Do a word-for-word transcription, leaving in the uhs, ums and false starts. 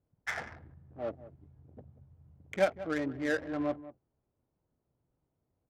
uh, cut for in here, and I'm going to